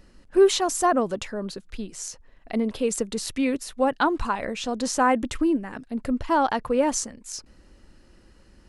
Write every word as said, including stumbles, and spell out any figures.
Who shall settle the terms of peace? And in case of disputes, what umpire shall decide between them and compel acquiescence?